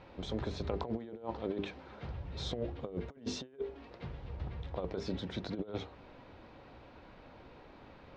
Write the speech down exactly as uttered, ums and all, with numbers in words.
Il me semble que c'est un cambrioleur avec son euh, policier. On va passer tout de suite au déballage.